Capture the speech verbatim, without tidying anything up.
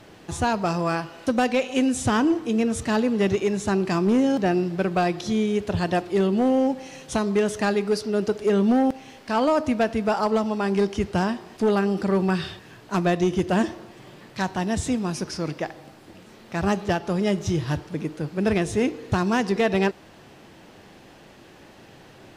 Rasa bahwa sebagai insan ingin sekali menjadi insan kamil dan berbagi terhadap ilmu sambil sekaligus menuntut ilmu. Kalau tiba-tiba Allah memanggil kita pulang ke rumah abadi kita, katanya sih masuk surga karena jatuhnya jihad begitu. Bener gak sih? Sama juga dengan